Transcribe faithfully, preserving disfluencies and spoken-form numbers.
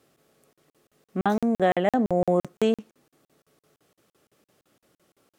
Mangalamurthy.